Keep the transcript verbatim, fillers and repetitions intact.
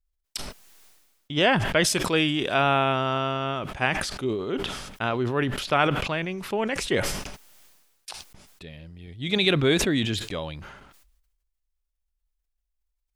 Yeah, basically, uh, PAX good. Uh, we've already started planning for next year. Damn you. You going to get a booth or are you just going?